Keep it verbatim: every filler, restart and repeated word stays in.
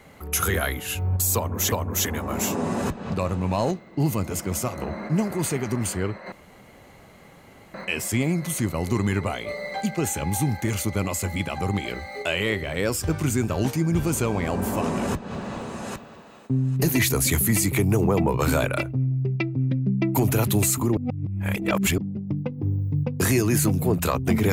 Reais, só nos, só nos cinemas. Dorme mal? Levanta-se cansado? Não consegue adormecer? Assim é impossível dormir bem. E passamos um terço da nossa vida a dormir. A E H S apresenta a última inovação em almofada. A distância física não é uma barreira. Contrata um seguro. Realiza um contrato na